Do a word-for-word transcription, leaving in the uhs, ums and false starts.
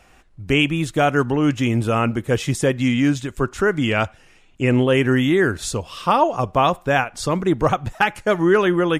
Baby's got her blue jeans on because she said you used it for trivia in later years. So how about that? Somebody brought back a really, really